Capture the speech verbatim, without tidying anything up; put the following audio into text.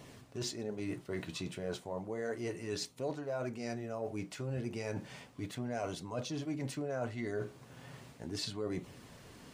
this intermediate frequency transform, where it is filtered out again. You know, we tune it again. We tune out as much as we can tune out here, and this is where we